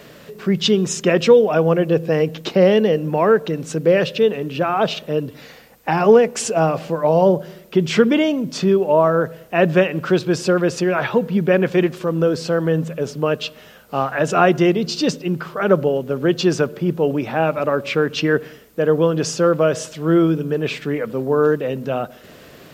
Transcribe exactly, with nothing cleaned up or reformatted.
preaching schedule. I wanted to thank Ken and Mark and Sebastian and Josh and Alex uh, for all contributing to our Advent and Christmas service here. I hope you benefited from those sermons as much uh, as I did. It's just incredible, the riches of people we have at our church here that are willing to serve us through the ministry of the Word. And uh,